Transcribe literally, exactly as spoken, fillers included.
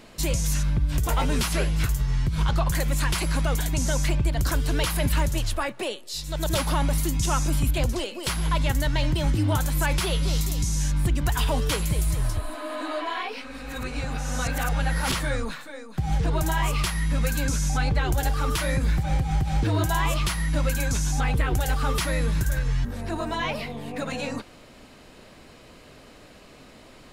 Chicks, but I move thick. I got a clever tactic, I don't think no click didn't come to make friends high bitch by bitch. No, no, no karma suture, pussies get wicked. I am the main meal, you are the side dish. So you better hold this. Who am I? Who are you? Mind out when I come through. Who am I? Who are you? Mind out when I come through. Who am I? Who are you? Mind out when I come through. Who am I? Who are you?